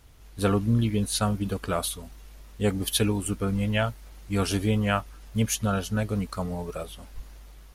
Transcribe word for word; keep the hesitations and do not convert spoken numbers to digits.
Zaludnili więc sam widok lasu, jakby w celu uzupełnienia i ożywienia nieprzynależnego nikomu obrazu.